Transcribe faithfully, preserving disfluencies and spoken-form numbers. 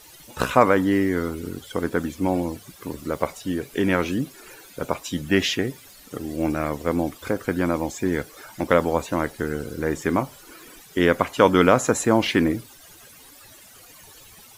travailler euh, sur l'établissement pour la partie énergie, la partie déchets, où on a vraiment très très bien avancé en collaboration avec euh, la S M A. Et à partir de là, ça s'est enchaîné.